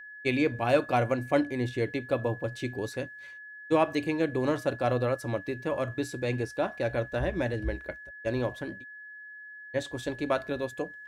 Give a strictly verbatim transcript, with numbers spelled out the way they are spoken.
के लिए bio carbon fund initiative का बहुपक्षीय कोष है, जो आप देखेंगे डोनर सरकारों द्वारा समर्थित है और विश्व बैंक इसका क्या करता है, मैनेजमेंट करता है, यानी ऑप्शन डी। नेक्स्ट क्वेश्चन की बात करें दोस्तों,